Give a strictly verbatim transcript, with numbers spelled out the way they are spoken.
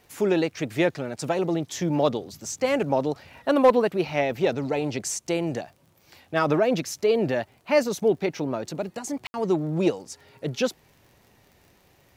full electric vehicle, and it's available in two models, the standard model and the model that we have here, the Range Extender. Now, the Range Extender has a small petrol motor, but it doesn't power the wheels. It just